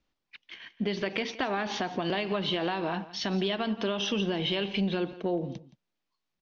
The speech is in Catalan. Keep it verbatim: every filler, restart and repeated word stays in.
Des d'aquesta bassa, quan l'aigua es gelava, s'enviaven trossos de gel fins al pou.